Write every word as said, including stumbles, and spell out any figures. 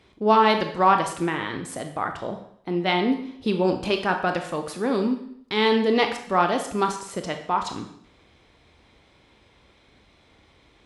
Why, the broadest man, said Bartle, and then he won't take up other folks' room, and the next broadest must sit at bottom.